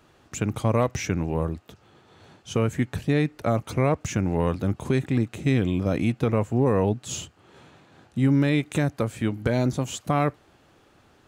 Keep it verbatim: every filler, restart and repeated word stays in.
corruption world. So if you create a corruption world and quickly kill the Eater of Worlds, you may get a few bands of star